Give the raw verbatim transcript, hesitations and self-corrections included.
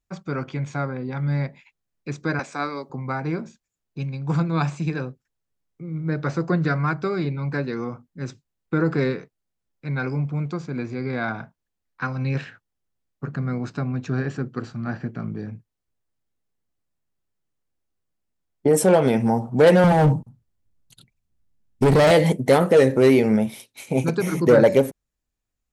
pero quién sabe, ya me he esperanzado con varios y ninguno ha sido. Me pasó con Yamato y nunca llegó. Espero que en algún punto se les llegue a, a unir, porque me gusta mucho ese personaje también. Pienso lo mismo. Bueno, Israel, tengo que despedirme. No te De verdad preocupes. que